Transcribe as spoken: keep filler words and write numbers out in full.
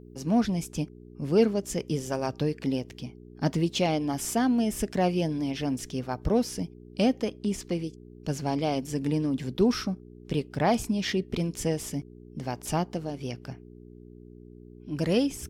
возможности вырваться из золотой клетки. Отвечая на самые сокровенные женские вопросы, эта исповедь позволяет заглянуть в душу прекраснейшей принцессы двадцатого века. Грейс